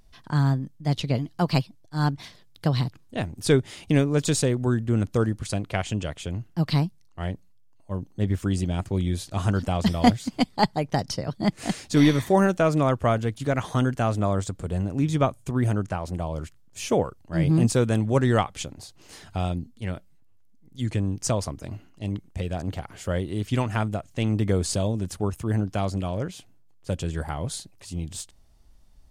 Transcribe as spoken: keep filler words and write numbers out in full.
uh, that you're getting. Okay. Um, go ahead. Yeah. So, you know, let's just say we're doing a thirty percent cash injection. Okay. Right. Or maybe for easy math, we'll use one hundred thousand dollars. I like that too. So you have a four hundred thousand dollars project. You got one hundred thousand dollars to put in. That leaves you about three hundred thousand dollars short, right? Mm-hmm. And so then what are your options? Um, you know, you can sell something and pay that in cash, right? If you don't have that thing to go sell that's worth three hundred thousand dollars, such as your house, because you need to